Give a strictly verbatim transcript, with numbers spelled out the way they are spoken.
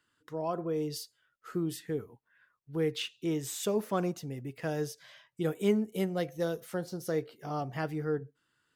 Broadway's Who's Who, which is so funny to me because, you know, in, in like the, for instance, like, um, have you heard